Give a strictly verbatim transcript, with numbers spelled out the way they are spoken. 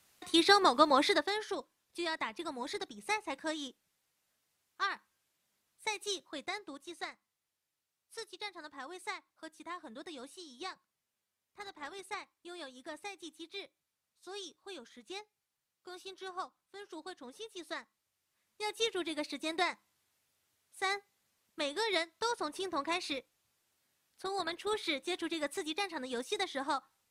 提升某个模式的分数，就要打这个模式的比赛才可以。二，赛季会单独计算。四级战场的排位赛和其他很多的游戏一样，它的排位赛拥有一个赛季机制，所以会有时间。更新之后，分数会重新计算，要记住这个时间段。三，每个人都从青铜开始。从我们初始接触这个次级战场的游戏的时候，